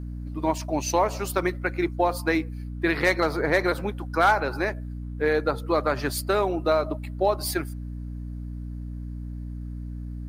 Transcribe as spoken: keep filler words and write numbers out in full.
do nosso consórcio, justamente para que ele possa daí ter regras, regras muito claras, né, é, da, da gestão, da, do que pode ser